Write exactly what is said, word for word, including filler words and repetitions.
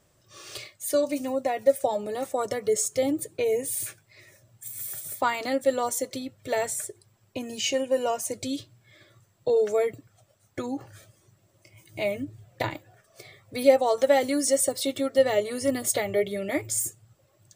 So we know that the formula for the distance is final velocity plus initial velocity over two and time. We have all the values, just substitute the values in a standard units.